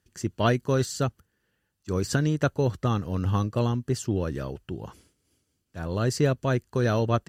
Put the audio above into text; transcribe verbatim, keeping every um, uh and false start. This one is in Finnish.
paikoissa, joissa niitä kohtaan on hankalampi suojautua. Tällaisia paikkoja ovat